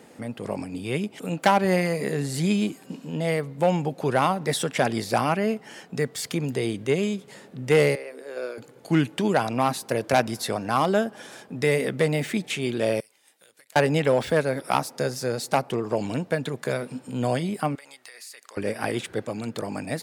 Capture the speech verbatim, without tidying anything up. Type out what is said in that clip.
Parlamentul României, în care zi ne vom bucura de socializare, de schimb de idei, de uh, cultura noastră tradițională, de beneficiile pe care ni le oferă astăzi statul român, pentru că noi am venit de secole aici pe pământ românesc